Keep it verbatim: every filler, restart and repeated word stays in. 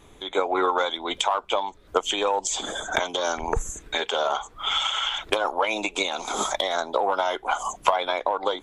we go. We were ready. We tarped them, the fields, and then it uh, then it rained again. And overnight, Friday night or late